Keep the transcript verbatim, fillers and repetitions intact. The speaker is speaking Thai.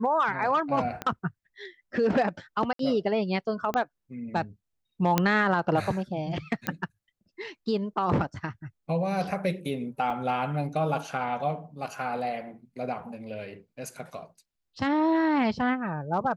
more I want อ่า more คือแบบเอามาอีกอะไรอย่างเงี้ยจนเขาแบบอืม แบบมองหน้าเราแต่เราก็ไม่แคร์ กินต่อจ้ะเพราะว่าถ้าไปกินตามร้านมันก็ราคาก็ราคาแรงระดับหนึ่งเลยเอสคาร์กอตใช่ใช่ค่ะแล้วแบบ